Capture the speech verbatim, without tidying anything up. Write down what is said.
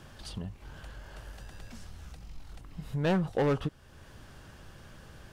ვთნენ. მე ყოველთვის